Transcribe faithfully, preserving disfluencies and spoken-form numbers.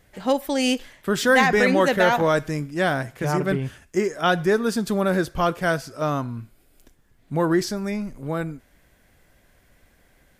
hopefully for sure he's being more about- careful. I think yeah, because even be. it, I did listen to one of his podcasts um more recently when